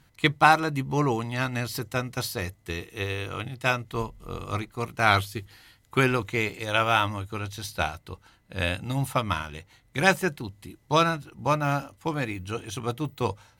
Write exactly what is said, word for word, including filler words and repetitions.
che parla di Bologna nel settantasette. Eh, ogni tanto eh, ricordarsi quello che eravamo e cosa c'è stato eh, non fa male. Grazie a tutti, buona, buona pomeriggio e soprattutto